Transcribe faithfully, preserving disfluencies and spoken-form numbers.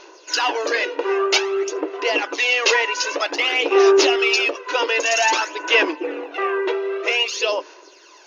That I've been ready since my day. Tell me you were coming to the house to get me. Ain't sure.